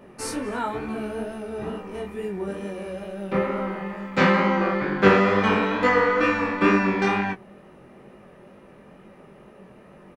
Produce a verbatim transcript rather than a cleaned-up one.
Surround her everywhere.